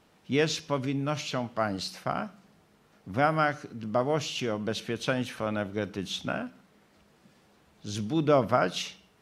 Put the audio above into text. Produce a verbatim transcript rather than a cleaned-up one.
jest powinnością państwa w ramach dbałości o bezpieczeństwo energetyczne zbudować